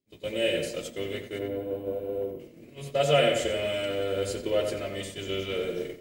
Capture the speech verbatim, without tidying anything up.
to nie jest, aczkolwiek no, zdarzają się sytuacje na mieście, że, że